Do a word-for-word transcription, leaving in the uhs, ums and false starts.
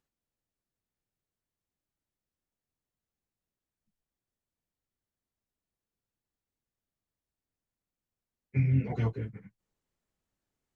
Hmm, oke oke oke.